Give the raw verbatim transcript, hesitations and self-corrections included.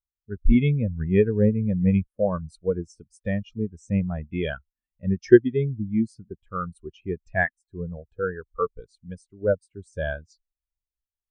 repeating and reiterating in many forms what is substantially the same idea, and attributing the use of the terms which he attacks to an ulterior purpose. Mister Webster says,